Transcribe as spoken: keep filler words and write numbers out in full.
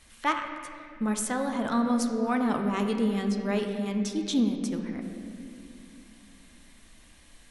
Fact, Marcella had almost worn out Raggedy Ann's right hand teaching it to her.